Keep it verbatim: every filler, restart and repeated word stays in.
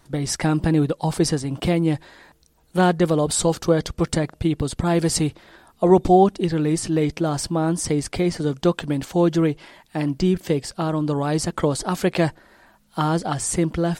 based company with offices in Kenya that develops software to protect people's privacy. A report it released late last month says cases of document forgery and deepfakes are on the rise across Africa, as a simpler,